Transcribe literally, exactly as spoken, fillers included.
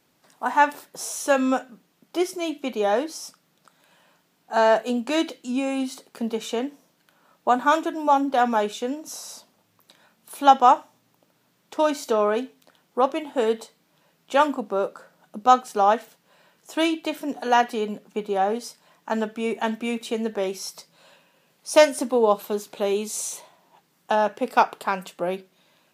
I have some Disney videos uh, in good used condition. one oh one Dalmatians, Flubber, Toy Story, Robin Hood, Jungle Book, A Bug's Life, three different Aladdin videos, and, the Be and Beauty and the Beast. Sensible offers, please. Uh, pick up Canterbury.